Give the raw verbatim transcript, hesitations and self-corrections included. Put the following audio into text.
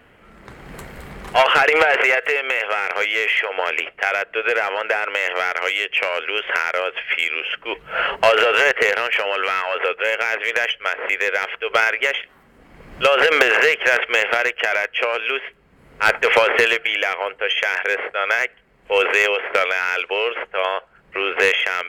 آخرین وضعیت محورهای شمالی: تردد روان در محورهای چالوس، هرات، فیروزکوه، آزادراه تهران شمال و آزادراه قزوین دشت مسیر رفت و برگشت. لازم به ذکر است محور کرج چالوس حد فاصل بیلقان تا شهرستانک، حوزه استان البرز تا روز شنبه